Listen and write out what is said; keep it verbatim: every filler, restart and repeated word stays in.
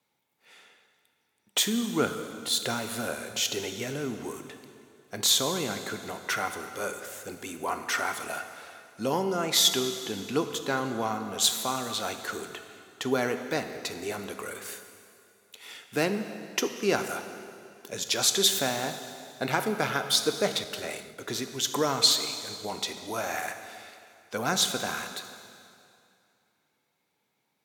Two roads diverged in a yellow wood, and sorry I could not travel both and be one traveller. Long I stood and looked down one as far as I could, to where it bent in the undergrowth. Then took the other, as just as fair, and having perhaps the better claim, because it was grassy and wanted wear, though as for that,